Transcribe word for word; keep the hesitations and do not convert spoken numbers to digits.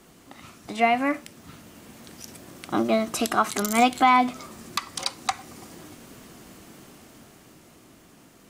the driver. I'm going to take off the medic bag.